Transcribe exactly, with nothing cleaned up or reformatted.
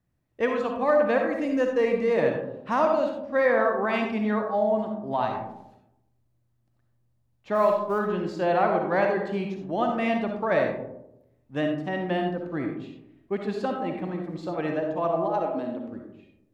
It was a part of everything that they did. How does prayer rank in your own life? Charles Spurgeon said, "I would rather teach one man to pray than ten men to preach," which is something coming from somebody that taught a lot of men to preach.